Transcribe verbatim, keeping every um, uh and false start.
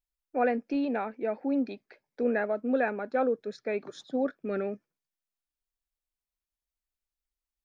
Valentina ja Hundik tunnevad mõlemad jalutuskäigust suurt mõnu.